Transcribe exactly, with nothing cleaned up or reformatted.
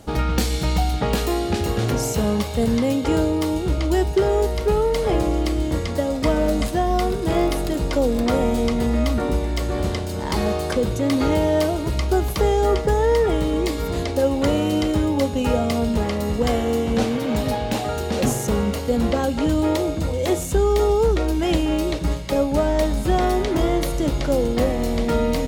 Something in you we blew through it. There was a mystical wind. I couldn't help but feel believe that we will be on our way. There's something about you, it soothed me. There was a mystical wind.